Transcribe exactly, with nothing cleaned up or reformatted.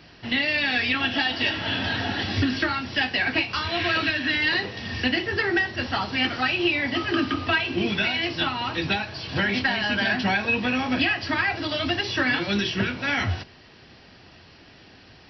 No, you don't want to touch it. Some strong stuff there. Okay, olive oil goes in. So this is the romesco sauce. We have it right here. This is a spicy Ooh, Spanish no, sauce. Is that very spicy? Can I try a little bit of it? Yeah, try it with a little bit of shrimp. On the shrimp there.